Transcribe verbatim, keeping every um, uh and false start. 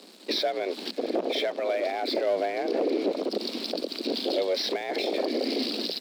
seven Chevrolet Astro van. It was smashed.